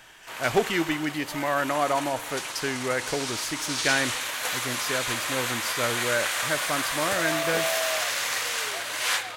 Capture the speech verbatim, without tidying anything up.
Uh, Hookie will be with you tomorrow night. I'm off it to uh, call the Sixers game against South East Melbourne. So uh, have fun tomorrow and... Uh,